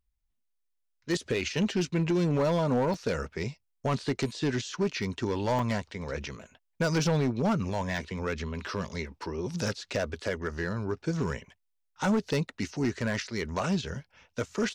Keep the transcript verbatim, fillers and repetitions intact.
This patient, who's been doing well on oral therapy, wants to consider switching to a long-acting regimen. Now, there's only one long-acting regimen currently approved, that's cabotegravir and rilpivirine. I would think before you can actually advise her, the first